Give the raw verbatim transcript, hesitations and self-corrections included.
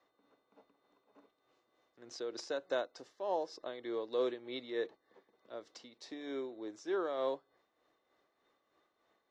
And so to set that to false, I'm going to do a load immediate of T two with zero.